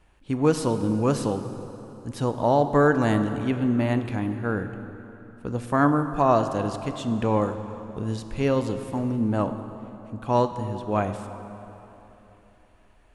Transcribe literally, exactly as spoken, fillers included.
He whistled and whistled until all birdland and even mankind heard, for the farmer paused at his kitchen door with his pails of foaming milk and called to his wife.